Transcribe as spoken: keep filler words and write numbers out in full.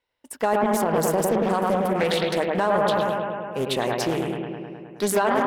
Guidance on Assessing Health Information Technology, H I T. Designed